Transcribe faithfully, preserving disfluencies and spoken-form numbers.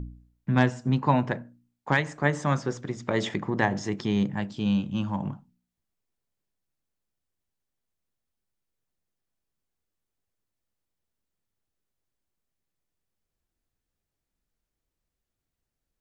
Mas me conta, quais, quais são as suas principais dificuldades aqui, aqui em Roma?